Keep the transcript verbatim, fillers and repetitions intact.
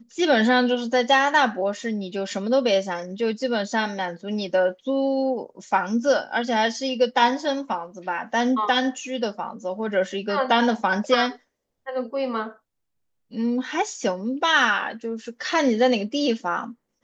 基本上就是在加拿大博士，你就什么都别想，你就基本上满足你的租房子，而且还是一个单身房子吧，单啊，单居的房子，或者是一个那单的房间。那个贵吗？嗯，还行吧，就是看你在哪个地方。